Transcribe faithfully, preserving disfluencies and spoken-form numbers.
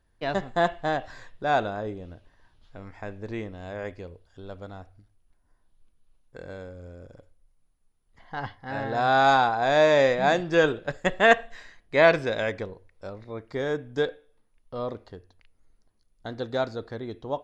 يلا. لا لا هينا، محذرينها عقل الا بناتنا. أه... لا اي انجل. قارزة عقل. الركد اركد. انجل قارزة وكريه توقع